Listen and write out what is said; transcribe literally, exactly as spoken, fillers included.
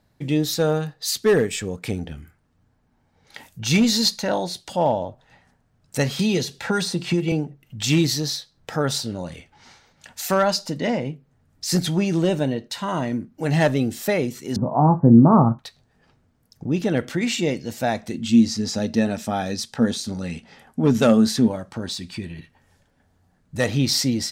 introduce a spiritual kingdom. Jesus tells Paul that he is persecuting Jesus personally. For us today, since we live in a time when having faith is often mocked, we can appreciate the fact that Jesus identifies personally with those who are persecuted, that he sees